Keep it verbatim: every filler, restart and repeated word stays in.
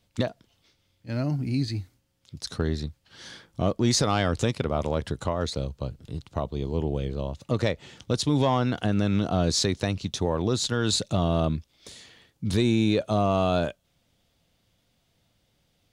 Yeah. You know, easy. It's crazy. Uh, Lisa and I are thinking about electric cars, though, but it's probably a little ways off. Okay, let's move on and then uh, say thank you to our listeners. Um, the uh,